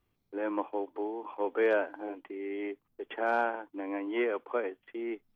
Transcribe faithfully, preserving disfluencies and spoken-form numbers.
และมาโฮบูโฮเบียที่จะช้าในงานเยี่ยมเพื่อที่